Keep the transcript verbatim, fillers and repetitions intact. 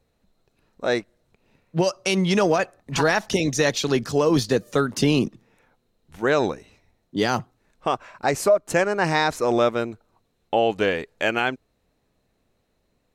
Like, well, and you know what? DraftKings actually closed at thirteen. Really? Yeah. Huh. I saw ten and a half, eleven all day, and I'm